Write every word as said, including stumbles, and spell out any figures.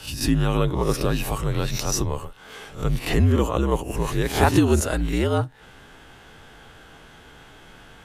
ich zehn Jahre lang immer das gleiche Fach in der gleichen Klasse mache, dann kennen wir doch alle noch auch noch Lehrkräfte. Ich hatte übrigens einen Lehrer,